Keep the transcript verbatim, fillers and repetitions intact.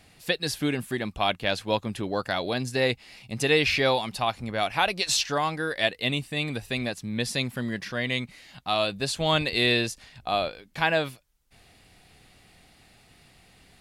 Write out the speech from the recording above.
Fitness, Food, and Freedom podcast. Welcome to Workout Wednesday. In today's show, I'm talking about how to get stronger at anything, the thing that's missing from your training. Uh, this one is uh, kind of